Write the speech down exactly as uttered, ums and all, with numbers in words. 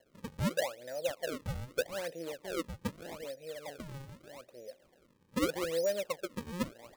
บอกนะว่าแบบห้านาทีห้านาทีแล้วมันห้านาทีอ่ะบางทีนึกว่ามันคง